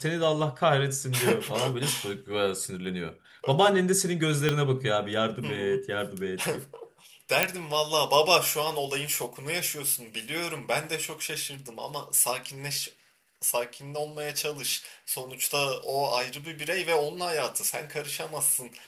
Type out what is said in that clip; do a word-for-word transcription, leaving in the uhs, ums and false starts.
seni de Allah kahretsin diyor falan böyle bayağı sinirleniyor. Babaannen de senin gözlerine bakıyor abi, yardım et yardım et diye. Derdim valla baba şu an olayın şokunu yaşıyorsun biliyorum ben de çok şaşırdım ama sakinleş sakin olmaya çalış. Sonuçta o ayrı bir birey ve onun hayatı sen karışamazsın